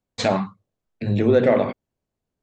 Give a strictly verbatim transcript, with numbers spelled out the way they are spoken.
想嗯留在这儿的话，